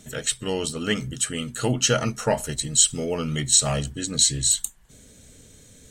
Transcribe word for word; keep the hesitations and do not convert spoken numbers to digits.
It explores the link between culture and profit in small and mid-sized businesses.